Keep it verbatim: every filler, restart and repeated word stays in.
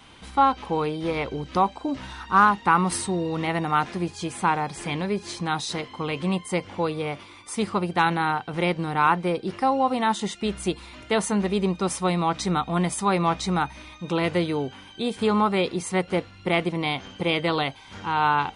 koji je u toku, a tamo su Nevena Matović i Sara Arsenović, naše koleginice koje svih ovih dana vredno rade i kao u ovoj našoj špici, hteo sam da vidim to svojim očima, one svojim očima gledaju i filmove i sve te predivne predele a,